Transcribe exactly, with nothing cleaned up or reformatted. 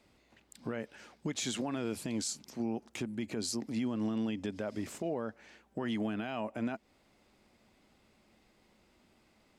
Right, which is one of the things, because you and Lindley did that before, where you went out, and that